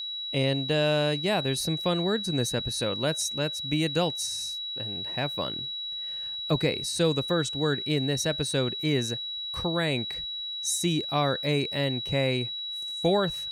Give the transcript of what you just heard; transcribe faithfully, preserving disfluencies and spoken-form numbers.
And uh, yeah, there's some fun words in this episode. Let's let's be adults and have fun. Okay, so the first word in this episode is crank, C R A N K, fourth